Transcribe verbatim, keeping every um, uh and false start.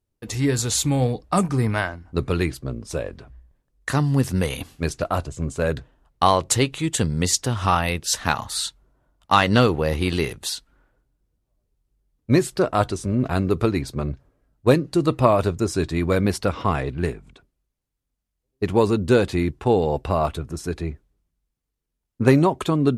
But he is a small, ugly man, the policeman said. Come with me, Mister Utterson said. I'll take you to Mister Hyde's house. I know where he lives. Mister Utterson and the policeman went to the part of the city where Mister Hyde lived. It was a dirty, poor part of the city. They knocked on the